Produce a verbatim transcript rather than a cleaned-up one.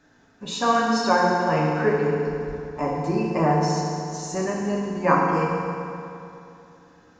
Michon started playing cricket at D S Sinanayake.